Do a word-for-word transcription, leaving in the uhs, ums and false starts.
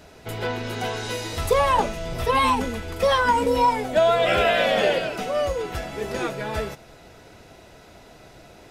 two, three, Guardians! Guardians! Good job, guys.